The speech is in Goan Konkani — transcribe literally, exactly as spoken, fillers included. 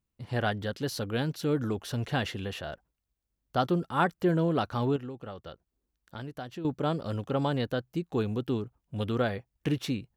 हें राज्यांतलें सगळ्यांत चड लोकसंख्या आशिल्लें शार. तातूंत आठ ते णव लाखांवयर लोक रावतात. आनी ताचे उपरांत अनुक्रमान येतात तीं कोयंबतूर, मदुराय, ट्रिची